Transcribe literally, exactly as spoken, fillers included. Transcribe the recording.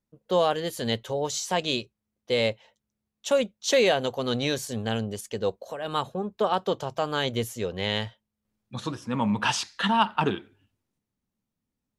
んと、あれですよね、投資詐欺って、ちょいちょい、あの、このニュースになるんですけど、これ、ま、ほんと後絶たないですよね。ま、そうですね、ま、昔からある